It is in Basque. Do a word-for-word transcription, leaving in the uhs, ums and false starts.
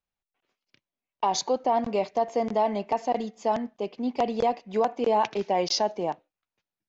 Askotan gertatzen da nekazaritzan teknikariak joatea eta esatea.